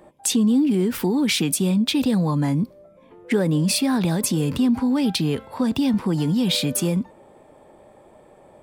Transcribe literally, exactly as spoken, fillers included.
请您于服务时间致电我们。若您需要了解店铺位置或店铺营业时间，